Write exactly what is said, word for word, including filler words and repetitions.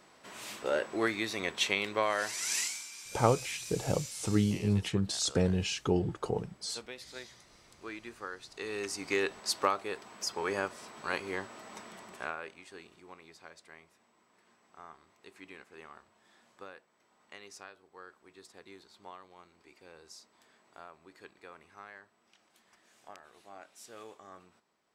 but we're using a chain bar pouch that held three ancient Spanish gold coins. So basically, what you do first is you get sprocket. That's what we have right here. Uh, usually you want to use high strength um, if you're doing it for the arm, but any size will work. We just had to use a smaller one because um, we couldn't go any higher on our robot. So um,